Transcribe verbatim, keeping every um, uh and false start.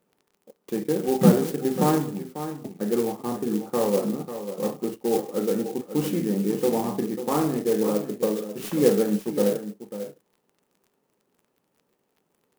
ठीक है, वो पहले से डिफाइन डिफाइन अगर वहाँ पे लिखा हुआ है ना, तो आपको उसको अगर इनपुट खुशी देंगे तो वहाँ पे डिफाइन है कि अगर आपके पास खुशी अगर इनपुट है इनपुट है